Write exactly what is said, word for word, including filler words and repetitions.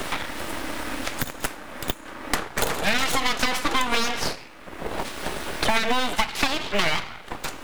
Use an adjustable wrench to remove the tape nut